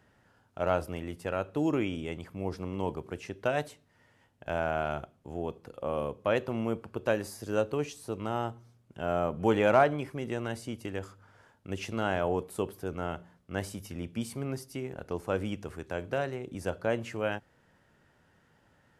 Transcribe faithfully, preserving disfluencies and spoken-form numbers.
разной литературы, и о них можно много прочитать. Вот. Поэтому мы попытались сосредоточиться на более ранних медианосителях, начиная от, собственно, носителей письменности, от алфавитов и так далее, и заканчивая